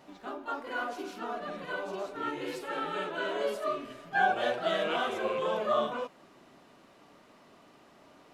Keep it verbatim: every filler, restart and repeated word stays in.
Kam pak kráčíš mladý, ministr nebeský, do Betlema,